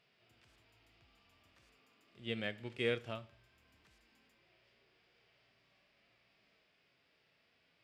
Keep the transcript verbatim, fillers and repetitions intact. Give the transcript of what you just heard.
ये MacBook air था।